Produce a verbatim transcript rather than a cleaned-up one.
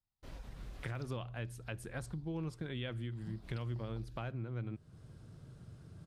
Gerade so als, als Erstgeborenes, ja, wie, wie, genau wie bei uns beiden, ne? Wenn dann